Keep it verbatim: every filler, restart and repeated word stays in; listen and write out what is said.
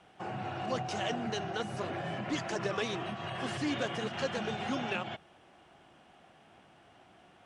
وكأن النصر بقدمين، أصيبت القدم اليمنى.